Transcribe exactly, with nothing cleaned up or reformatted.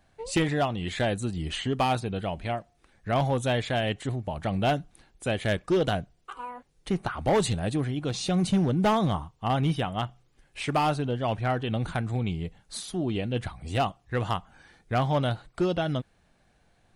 先是让你晒自己十八岁的照片，然后再晒支付宝账单，再晒歌单，这打包起来就是一个相亲文档啊！啊，你想啊，十八岁的照片，这能看出你素颜的长相，是吧？然后呢，歌单能